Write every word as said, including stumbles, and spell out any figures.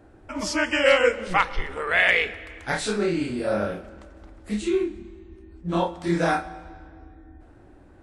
Once again! Fuck you, hooray! Actually, uh, could you not do that?